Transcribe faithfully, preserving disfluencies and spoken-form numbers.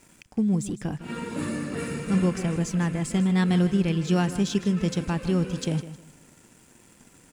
cu muzică. În boxe au răsunat de asemenea melodii religioase și cântece patriotice.